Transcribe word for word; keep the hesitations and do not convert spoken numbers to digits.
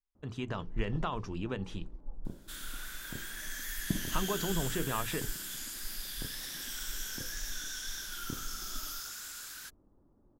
问题等人道主义问题。韩国总统室表示，